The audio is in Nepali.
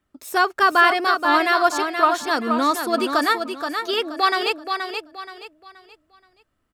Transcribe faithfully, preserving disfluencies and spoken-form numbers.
उत्सवका बारेमा अनावश्यक प्रश्नहरू नसोधिकन केक बनाउने